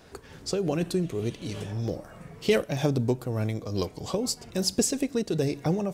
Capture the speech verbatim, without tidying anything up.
so I wanted to improve it even more. Here I have the book running on localhost, and specifically today I want to